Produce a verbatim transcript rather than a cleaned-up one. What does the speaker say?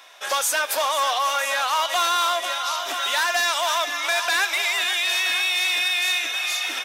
با صفای آقا یعنی